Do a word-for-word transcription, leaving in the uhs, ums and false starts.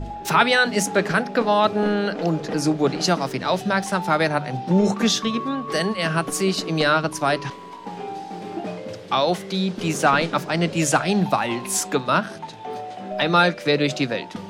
Fabian ist bekannt geworden und so wurde ich auch auf ihn aufmerksam. Fabian hat ein Buch geschrieben, denn er hat sich im Jahre zweitausend auf, die Design, auf eine Designwalz gemacht. Einmal quer durch die Welt.